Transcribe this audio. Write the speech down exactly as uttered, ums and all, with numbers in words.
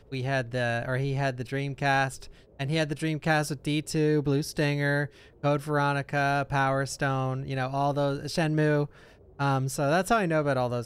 we had the, or he had the Dreamcast, and he had the Dreamcast with D two, Blue Stinger, Code Veronica, Power Stone, you know, all those, Shenmue. Um, so that's how I know about all those